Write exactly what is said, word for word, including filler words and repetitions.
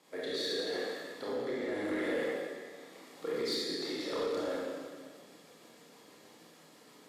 I just said, don't be angry at it, but it's the detail of that.